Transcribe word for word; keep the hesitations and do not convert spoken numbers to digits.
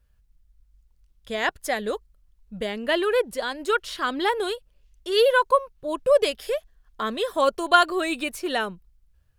Cab চালক ব্যাঙ্গালোরে যানজট সামলানোয় এইরকম পটু দেখে আমি হতবাক হয়ে গেছিলাম!